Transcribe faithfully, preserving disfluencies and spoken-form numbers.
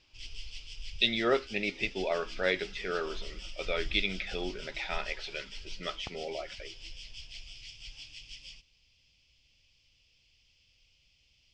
In Europe, many people are afraid of terrorism, although getting killed in a car accident is much more likely.